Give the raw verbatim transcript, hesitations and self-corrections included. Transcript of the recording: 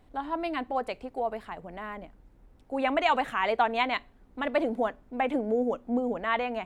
แล้วถ้าไม่งั้นโปรเจกต์ที่กูเอาไปขายหัวหน้าเนี่ยกูยังไม่ได้เอาไปขายเลยตอนนี้เนี่ยมันไปถึงหัวไปถึงมือหัวมือหัวหน้าได้ไง